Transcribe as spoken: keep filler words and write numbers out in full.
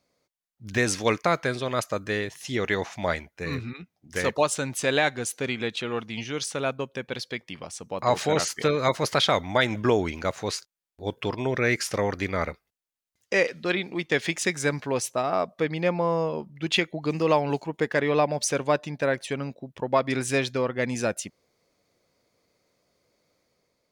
dezvoltate în zona asta de theory of mind. De, mm-hmm. de... Să poată să înțeleagă stările celor din jur, să le adopte perspectiva. Să poată a, fost, a fost așa, mind-blowing, a fost o turnură extraordinară. E, Dorin, uite, fix exemplul ăsta pe mine mă duce cu gândul la un lucru pe care eu l-am observat interacționând cu probabil zeci de organizații.